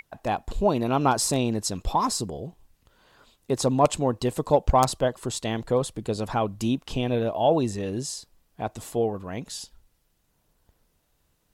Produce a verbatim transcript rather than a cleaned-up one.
at that point, and I'm not saying it's impossible. It's a much more difficult prospect for Stamkos because of how deep Canada always is at the forward ranks.